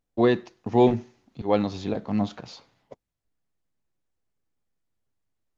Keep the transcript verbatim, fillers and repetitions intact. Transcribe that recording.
Wet Room, igual no sé si la conozcas.